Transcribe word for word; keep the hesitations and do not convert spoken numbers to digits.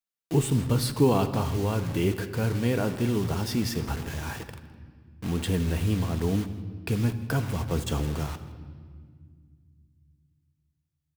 اس بس کو آتا ہوا دیکھ کر میرا دل اداسی سے بھر گیا ہے۔ مجھے نہیں معلوم کہ میں کب واپس جاؤں گا۔